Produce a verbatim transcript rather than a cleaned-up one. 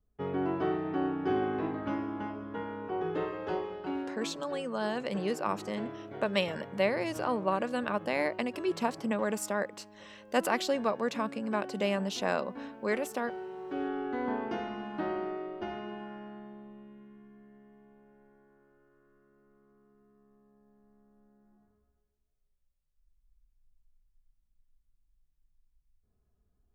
Personally love and use often, but man, there is a lot of them out there and it can be tough to know where to start. That's actually what we're talking about today on the show, where to start.